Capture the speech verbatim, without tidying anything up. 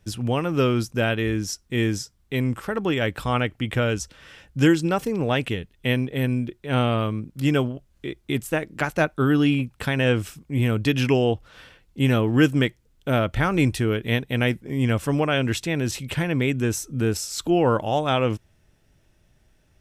is one of those that is is incredibly iconic because there's nothing like it. And, and um, you know, it, it's that got that early kind of, you know, digital, you know, rhythmic uh, pounding to it. And, and I, you know, from what I understand is he kind of made this, this score all out of